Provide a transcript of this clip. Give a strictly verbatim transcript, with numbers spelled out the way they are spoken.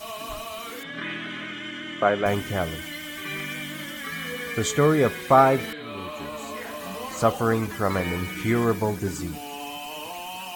by Langkelly. The story of five teenagers suffering from an incurable disease.